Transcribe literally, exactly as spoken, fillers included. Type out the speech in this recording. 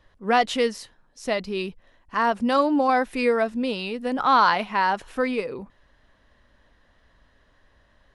"Wretches," said he, "have no more fear of me than I have for you."